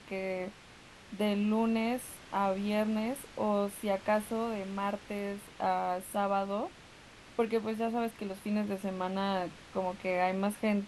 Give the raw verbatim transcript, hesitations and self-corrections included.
que de lunes a viernes o si acaso de martes a sábado, porque pues ya sabes que los fines de semana como que hay más gente